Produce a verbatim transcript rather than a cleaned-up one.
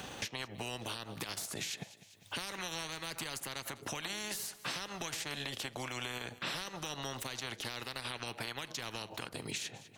بمب هم دستشه. هر مقاومتی از طرف پلیس هم با شلیک گلوله هم با منفجر کردن هواپیما جواب داده میشه.